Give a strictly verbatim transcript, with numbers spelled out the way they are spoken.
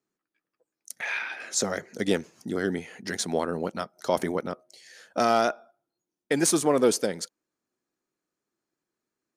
Sorry. Again, you'll hear me drink some water and whatnot, coffee and whatnot. Uh, and this was one of those things.